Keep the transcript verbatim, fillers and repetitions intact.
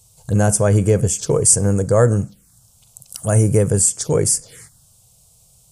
And that's why he gave us choice. And in the garden, why he gave us choice